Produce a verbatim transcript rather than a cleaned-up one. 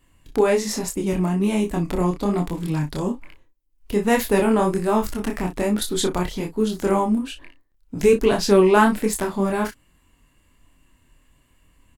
που έζησα στη Γερμανία ήταν πρώτον να ποδηλατώ και δεύτερον να οδηγάω αυτά τα κατέμ στους επαρχιακούς δρόμους δίπλα σε ολάνθιστα χωράφια.